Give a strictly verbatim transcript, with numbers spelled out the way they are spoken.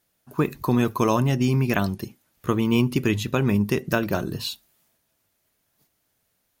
Nacque come colonia di immigranti, provenienti principalmente dal Galles.